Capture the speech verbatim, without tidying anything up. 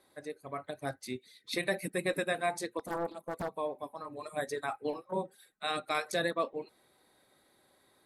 যে খাবারটা খাচ্ছি সেটা খেতে খেতে দেখা যাচ্ছে কোথাও না কোথাও ক- কখনো মনে হয় যে না অন্য কালচারে বা অন্য